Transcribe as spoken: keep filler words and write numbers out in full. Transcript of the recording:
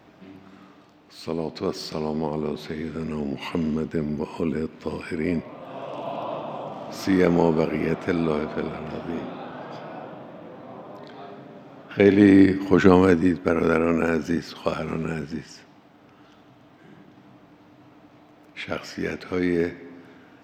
الصلاة والسلام على سيدنا محمد وآله الطاهرين سیما بقیت الله فی الارضین. خیلی خوش آمدید برادران عزیز، خواهران عزیز. شخصیت های